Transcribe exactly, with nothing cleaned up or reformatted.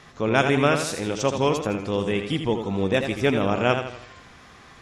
con lágrimas en los ojos, tanto de equipo como de afición navarra,